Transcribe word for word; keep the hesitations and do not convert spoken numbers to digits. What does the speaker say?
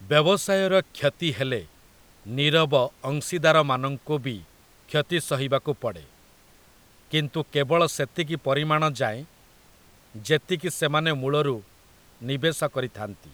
ବ୍ୟବସାୟର କ୍ଷତି ହେଲେ ନୀରବ ଅଂଶୀଦାରମାନଙ୍କୁ ବି କ୍ଷତି ସହିବାକୁ ପଡ଼େ, କିନ୍ତୁ କେବଳ ସେତିକି ପରିମାଣ ଯାଏଁ ଯେତିକି ସେମାନେ ମୂଳରୁ ନିବେଶ କରିଥାନ୍ତି ।